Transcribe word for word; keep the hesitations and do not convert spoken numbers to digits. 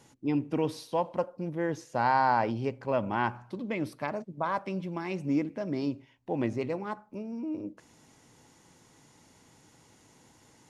entrou só para conversar e reclamar. Tudo bem, os caras batem demais nele também. Pô, mas ele é um, a- um